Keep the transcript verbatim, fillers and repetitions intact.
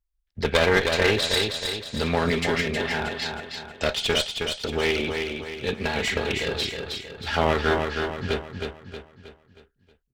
The better it tastes, the more nutrition it has. That's just, just the way it naturally is. However, the, the, the